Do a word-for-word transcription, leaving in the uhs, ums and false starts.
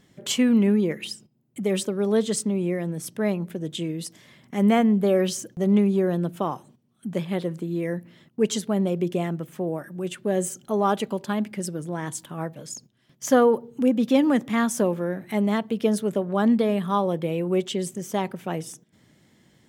Two New Years. There's the religious New Year in the spring for the Jews, and then there's the New Year in the fall, the head of the year, which is when they began before, which was a logical time because it was last harvest. So we begin with Passover, and that begins with a one-day holiday, which is the sacrifice